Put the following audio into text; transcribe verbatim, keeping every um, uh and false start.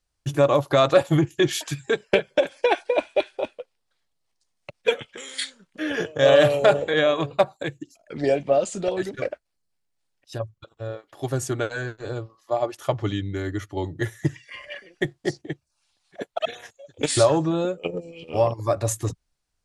Ich gerade auf Guard erwischt. Ja, ja, ja, war ich. Wie alt warst du da Ich habe ungefähr? ich hab, äh, professionell äh, war, habe ich Trampolin äh, gesprungen. Ich glaube, boah, war das, das